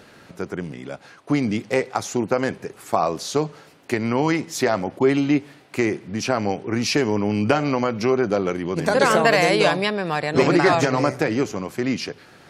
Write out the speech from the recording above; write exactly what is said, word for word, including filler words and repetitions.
tremila. Quindi è assolutamente falso che noi siamo quelli che diciamo ricevono un danno maggiore dall'arrivo dei migranti. Però Andrea, io a mia memoria non Dopodiché Piano Mattei io sono felice.